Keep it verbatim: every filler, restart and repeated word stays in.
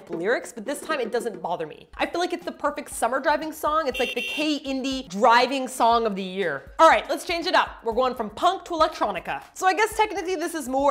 lyrics, but this time it doesn't bother me. I feel like it's the perfect summer driving song. It's like the K-indie driving song of the year. All right, let's change it up. We're going from punk to electronica. So I guess technically this is more